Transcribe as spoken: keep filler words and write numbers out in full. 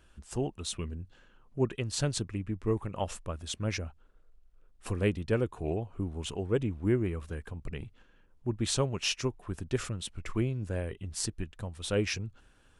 thoughtless women would insensibly be broken off by this measure, for Lady Delacour, who was already weary of their company, would be so much struck with the difference between their insipid conversation,